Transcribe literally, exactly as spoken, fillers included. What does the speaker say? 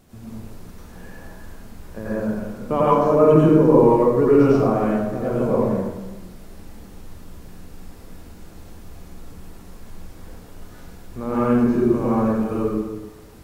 Uh, Box one two four, Riverside, California. nine two five.